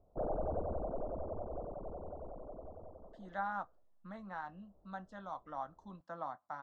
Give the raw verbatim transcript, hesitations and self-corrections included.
พิราบ ไม่งั้นมันจะหลอกหลอนคุณตลอดไป